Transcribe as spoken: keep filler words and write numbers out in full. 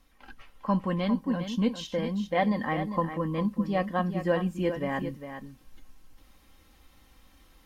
Komponenten und Schnittstellen werden in einem Komponentendiagramm visualisiert werden.